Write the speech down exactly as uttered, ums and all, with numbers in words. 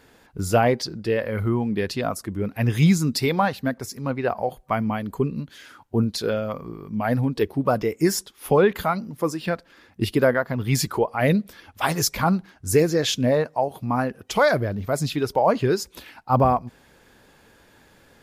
seit der Erhöhung der Tierarztgebühren. Ein Riesenthema. Ich merke das immer wieder auch bei meinen Kunden. Und äh, mein Hund, der Kuba, der ist voll krankenversichert. Ich gehe da gar kein Risiko ein, weil es kann sehr, sehr schnell auch mal teuer werden. Ich weiß nicht, wie das bei euch ist, aber